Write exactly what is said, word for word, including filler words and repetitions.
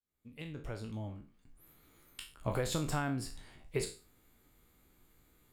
in the present moment. Okay, sometimes it's